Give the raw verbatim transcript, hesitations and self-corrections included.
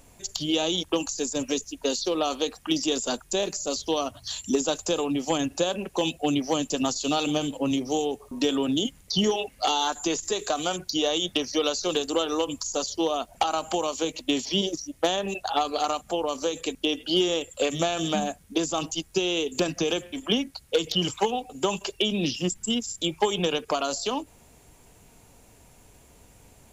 qu'il y a eu donc ces investigations-là avec plusieurs acteurs, que ce soit les acteurs au niveau interne comme au niveau international, même au niveau de l'ONU, qui ont attesté quand même qu'il y a eu des violations des droits de l'homme, que ce soit en rapport avec des vies humaines, en rapport avec des biens et même des entités d'intérêt public, et qu'il faut donc une justice, il faut une réparation.